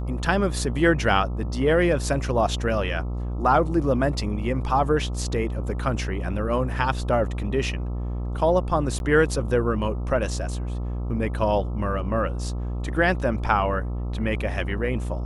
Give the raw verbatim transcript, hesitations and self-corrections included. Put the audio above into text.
In time of severe drought, the Diary of Central Australia, loudly lamenting the impoverished state of the country and their own half-starved condition, call upon the spirits of their remote predecessors, whom they call Murra Murras, to grant them power to make a heavy rainfall.